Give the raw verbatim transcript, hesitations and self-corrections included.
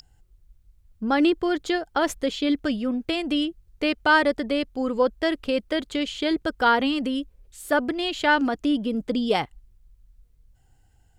मणिपुर च हस्तशिल्प यूनटें दी ते भारत दे पूर्वोत्तर खेतर च शिल्पकारें दी सभनें शा मती गिनतरी ऐ।